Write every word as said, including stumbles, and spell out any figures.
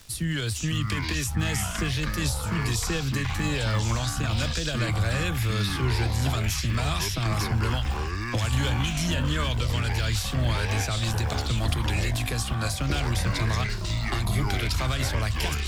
S N U I, P P, S N E S, C G T Sud et C F D T ont lancé un appel à la grève ce jeudi vingt-six mars. Un rassemblement aura lieu à midi à Niort devant la direction des services départementaux de l'éducation nationale où se tiendra un groupe de travail sur la carte